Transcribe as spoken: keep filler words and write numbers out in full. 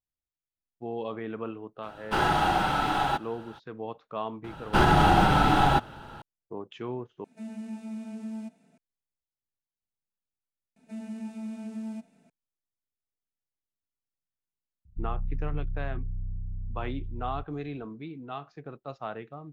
वो अवेलेबल होता है, लोग उससे बहुत काम भी करवाते हैं। सोचो सो नाक की तरह लगता है भाई, नाक मेरी लंबी, नाक से करता सारे काम।